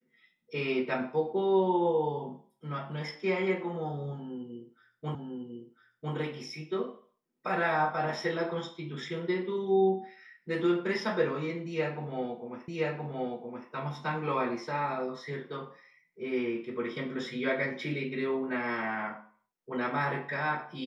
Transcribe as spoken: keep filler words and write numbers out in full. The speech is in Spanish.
Eh, tampoco, no, no es que haya como un, un, un requisito para, para hacer la constitución de tu, de tu empresa, pero hoy en día, como, como, es día, como, como estamos tan globalizados, ¿cierto? Eh, que, por ejemplo, si yo acá en Chile creo una, una marca